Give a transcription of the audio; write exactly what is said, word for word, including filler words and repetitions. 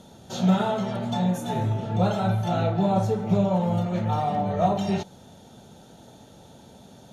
Smile and still, while I fly waterborne, we are all fish.